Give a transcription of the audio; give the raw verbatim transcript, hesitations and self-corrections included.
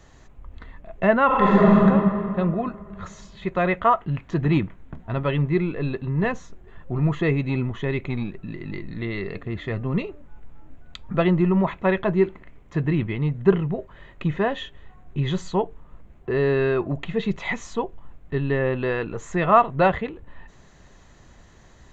انا كنفكر كنقول خص شي طريقه للتدريب. انا باغي ندير الناس والمشاهدين المشاركين اللي كيشاهدوني، باغي ندير لهم واحد الطريقه ديال التدريب، يعني يدربوا كيفاش يجصوا أه وكيفاش يتحسوا الصغار داخل